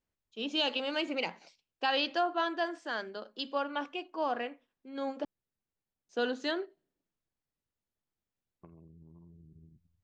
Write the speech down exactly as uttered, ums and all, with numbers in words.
Sí, sí, aquí mismo dice, mira, caballitos van danzando y por más que corren, nunca... ¿Solución? Mm.